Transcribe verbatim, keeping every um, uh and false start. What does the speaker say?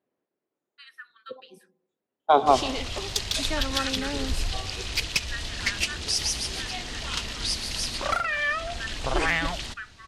En el segundo piso. Ajá. Qué hermano.